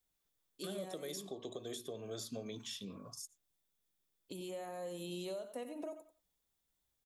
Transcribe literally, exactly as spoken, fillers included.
Não, E eu também aí, escuto quando eu estou nos meus momentinhos. e aí eu até vim